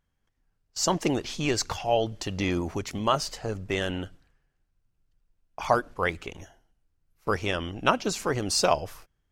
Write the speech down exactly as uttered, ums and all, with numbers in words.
something that he is called to do, which must have been heartbreaking for him, not just for himself,